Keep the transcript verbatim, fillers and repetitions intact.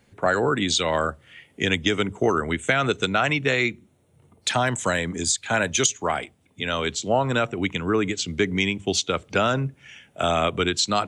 priorities are in a given quarter. And we found that the ninety-day time frame is kind of just right. You know, it's long enough that we can really get some big, meaningful stuff done, uh, but it's not